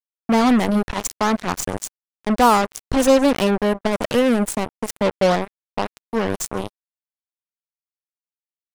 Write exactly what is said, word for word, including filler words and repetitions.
Now and then he passed farmhouses, and dogs, puzzled and angered by the alien scent his coat bore, barked furiously.